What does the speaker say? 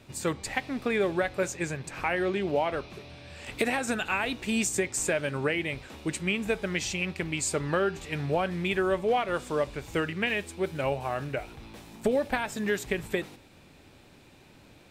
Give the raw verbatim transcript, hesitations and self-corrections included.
so technically the Reckless is entirely waterproof. It has an I P six seven rating, which means that the machine can be submerged in one meter of water for up to thirty minutes with no harm done. Four passengers can fit